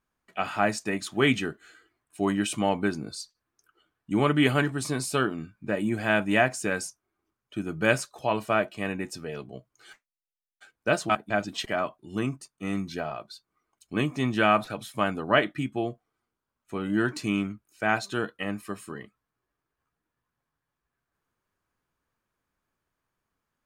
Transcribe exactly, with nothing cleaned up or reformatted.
a high stakes wager for your small business. You want to be one hundred percent certain that you have the access to the best qualified candidates available. That's why you have to check out LinkedIn Jobs. LinkedIn Jobs helps find the right people for your team faster and for free.